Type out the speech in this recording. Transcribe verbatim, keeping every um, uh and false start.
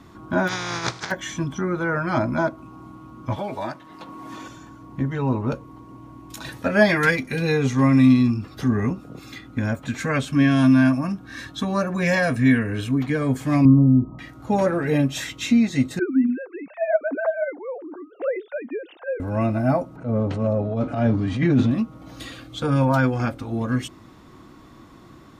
uh, action through there or not. Not a whole lot. Maybe a little bit. But at any rate, it is running through. You have to trust me on that one. So what do we have here is we go from quarter inch cheesy tubing that we have run out of uh, what I was using. So I will have to order